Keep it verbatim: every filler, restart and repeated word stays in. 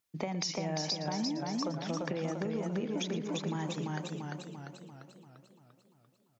Dència a Espanya contra el creador d'un virus informàtic.